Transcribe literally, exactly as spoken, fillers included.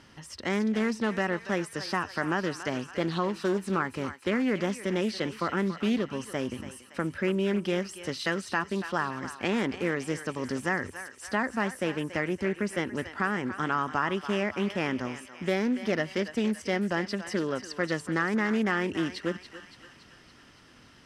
And there's no better place to shop for Mother's Day than Whole Foods Market. They're your destination for unbeatable savings. From premium gifts to show-stopping flowers and irresistible desserts. Start by saving thirty-three percent with Prime on all body care and candles. Then get a fifteen stem bunch of tulips for just nine ninety-nine each with